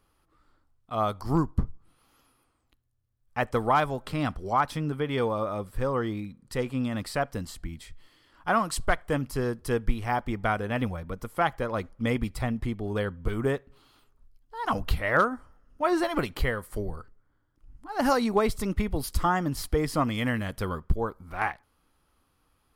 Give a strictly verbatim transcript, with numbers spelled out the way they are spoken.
uh, group at the rival camp watching the video of Hillary taking an acceptance speech. I don't expect them to, to be happy about it anyway, but the fact that like maybe ten people there booed it, I don't care. What does anybody care for? Why the hell are you wasting people's time and space on the internet to report that?